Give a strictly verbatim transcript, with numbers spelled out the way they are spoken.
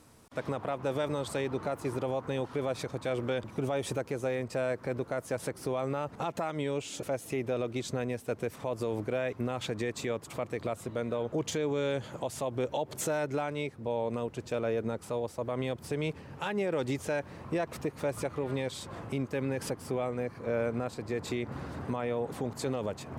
Tak naprawdę wewnątrz tej edukacji zdrowotnej ukrywa się chociażby, ukrywają się takie zajęcia jak edukacja seksualna, a tam już kwestie ideologiczne niestety wchodzą w grę. Nasze dzieci od czwartej klasy będą uczyły osoby obce dla nich, bo nauczyciele jednak są osobami obcymi, a nie rodzice. Jak w tych kwestiach również intymnych, seksualnych nasze dzieci mają funkcjonować.